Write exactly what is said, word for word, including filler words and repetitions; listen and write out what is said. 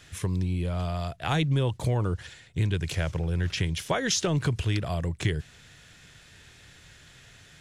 from the uh, Ide Mill corner into the Capitol Interchange. Firestone Complete Auto Care.